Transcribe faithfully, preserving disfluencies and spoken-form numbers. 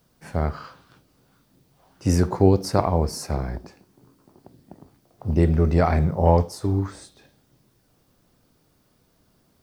Einfach diese kurze Auszeit, indem du dir einen Ort suchst,